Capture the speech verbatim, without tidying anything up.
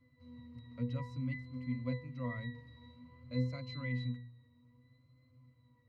Adjust the mix between wet and dry as saturation